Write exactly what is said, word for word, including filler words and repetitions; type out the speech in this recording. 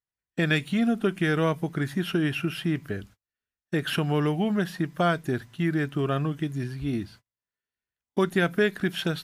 Εν εκείνο το καιρό αποκριθείς ο Ιησούς είπεν, εξομολογούμε σοι Πάτερ, Κύριε του ουρανού και της γης, ότι απέκρυψας